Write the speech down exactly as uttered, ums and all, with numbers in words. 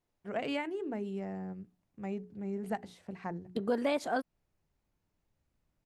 رقاق يعني ما ي... ما ي... ما يلزقش في الحلة. الجلاش قصدي.